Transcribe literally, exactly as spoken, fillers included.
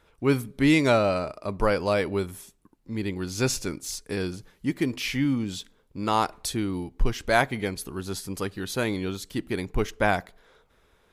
With being a, a bright light, with meeting resistance, is you can choose not to push back against the resistance like you're saying, and you'll just keep getting pushed back.